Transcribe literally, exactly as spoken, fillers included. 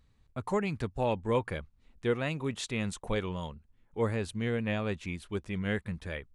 According to Paul Broca, their language stands quite alone, or has mere analogies with the American type.